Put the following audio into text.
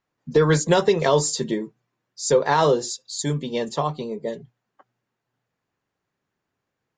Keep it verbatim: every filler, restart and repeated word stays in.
There was nothing else to do, so Alice soon began talking again.